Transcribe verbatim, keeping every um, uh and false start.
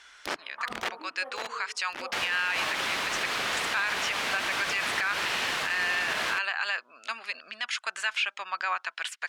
nie wiem, taką pogodę ducha w ciągu dnia i takie, być takim wsparciem dla tego dziecka. Ale, ale no mówię, mi na przykład zawsze pomagała ta perspektywa